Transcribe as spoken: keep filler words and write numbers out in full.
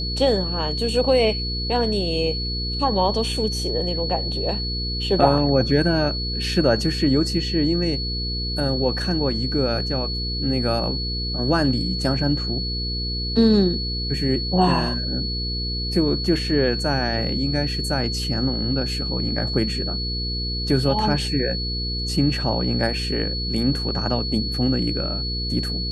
震撼，就是会让你汗毛都竖起的那种感觉，是吧？嗯，我觉得是的，就是尤其是因为，嗯，我看过一个叫那个呃《万里江山图》，嗯，就是哇，嗯，就就是在应该是在乾隆的时候应该绘制的，就是说它哦，是清朝应该是领土达到顶峰的一个地图。